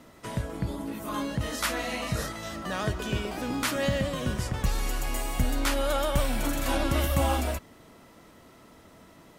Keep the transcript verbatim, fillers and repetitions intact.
Remove me from the disgrace. Now give him praise.